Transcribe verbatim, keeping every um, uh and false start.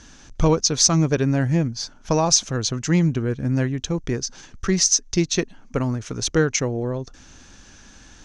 Poets have sung of it in their hymns. Philosophers have dreamed of it in their utopias. Priests teach it, but only for the spiritual world.